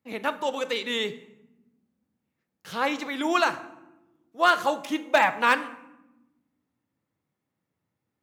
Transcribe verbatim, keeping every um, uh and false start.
เห็นทำตัวปกติดีใครจะไปรู้ล่ะว่าเขาคิดแบบนั้น